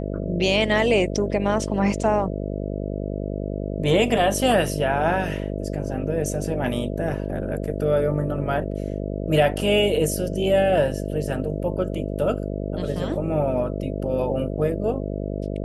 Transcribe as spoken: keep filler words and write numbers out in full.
Bien, Ale, ¿tú qué más? ¿Cómo has estado? Bien, gracias. Ya descansando de esta semanita. La verdad que todo ha ido muy normal. Mira que estos días, revisando un poco el TikTok, apareció Ujú. como tipo un juego